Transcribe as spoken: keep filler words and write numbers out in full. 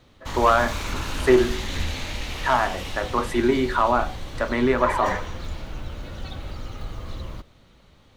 ตัวซิลใช่แต่ตัวซีรีส์เขาอ่ะจะไม่เรียกว่าซอม